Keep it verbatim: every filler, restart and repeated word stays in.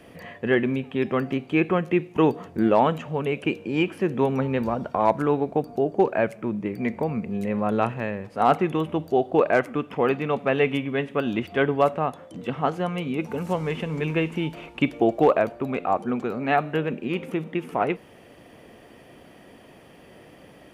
Redmi के twenty के twenty pro launch होने के एक से दो महीने बाद आप लोगों को पोको एफ टू देखने को मिलने वाला है। साथ ही दोस्तों पोको एफ टू थोड़े दिनों पहले गीगीबेंच पर लिस्टेड हुआ था, जहां से हमें ये कंफर्मेशन मिल गई थी कि पोको एफ टू में आप लोगों को स्नैपड्रैगन एट फिफ्टी फाइव